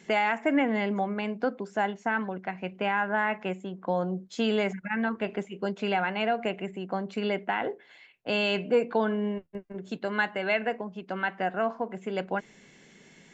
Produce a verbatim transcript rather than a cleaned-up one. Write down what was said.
se hacen en el momento tu salsa molcajeteada, que si con chile serrano, que, que si con chile habanero, que, que si con chile tal, eh, de, con jitomate verde, con jitomate rojo, que si le pones